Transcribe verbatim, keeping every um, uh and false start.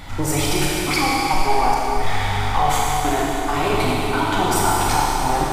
Vorsichtig Motorverbot. Auf I D-Wartungsabteilungen